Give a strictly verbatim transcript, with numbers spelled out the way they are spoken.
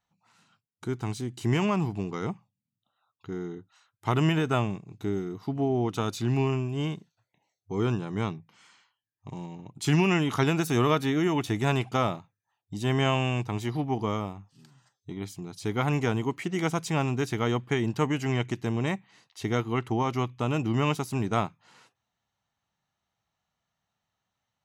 그 당시 김영환 후보인가요? 그 바른미래당 그 후보자 질문이 뭐였냐면 어, 질문을 관련돼서 여러 가지 의혹을 제기하니까 이재명 당시 후보가 얘기를 했습니다. 제가 한 게 아니고 피디가 사칭하는데 제가 옆에 인터뷰 중이었기 때문에 제가 그걸 도와주었다는 누명을 썼습니다.